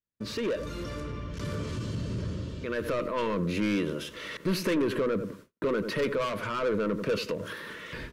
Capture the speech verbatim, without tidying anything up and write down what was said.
see it. And I thought, oh, Jesus, this thing is going to going to take off hotter than a pistol.